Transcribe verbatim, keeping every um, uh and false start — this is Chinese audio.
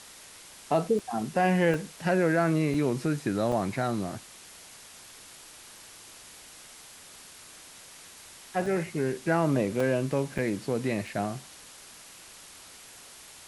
啊，对啊，但是他就让你有自己的网站嘛，他就是让每个人都可以做电商。